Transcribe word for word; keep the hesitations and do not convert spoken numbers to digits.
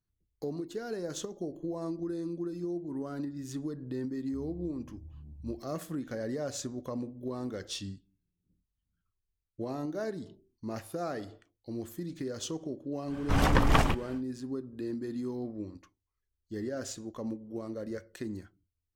Omukyala eyasooka okuwangula engule y'obulwanirizi bw'eddembe ly'obuntu mu Afrika yali asibuka mu ggwanga ki? Wangari Maathai Omufirika eyasooka okuwangula engule y'obulwanirizi bw'eddembe ly'obuntu yali asibuka mu ggwanga lya Kenya.